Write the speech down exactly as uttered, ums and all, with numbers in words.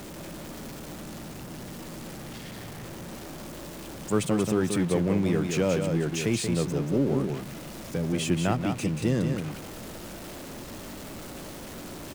Verse number thirty-two, but when we are judged, we are chastened of the Lord, that we should not be condemned